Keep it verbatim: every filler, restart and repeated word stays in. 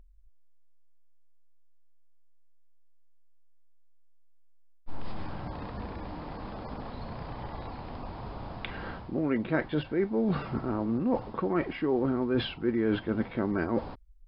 Morning Cactus people, I'm not quite sure how this video is going to come out.